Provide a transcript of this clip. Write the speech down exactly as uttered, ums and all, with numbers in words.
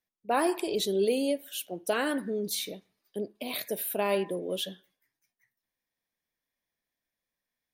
Bijke is in leaf, spontaan hûntsje, in echte frijdoaze.